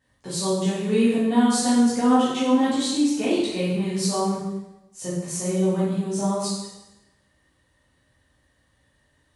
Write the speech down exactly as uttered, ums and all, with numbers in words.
"The soldier who even now stands guard at your Majesty's gate gave me the song," said the sailor when he was asked.